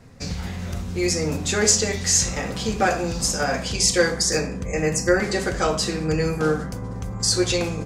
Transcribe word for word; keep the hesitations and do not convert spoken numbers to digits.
using joysticks and key buttons, uh, keystrokes, and, and it's very difficult to maneuver switching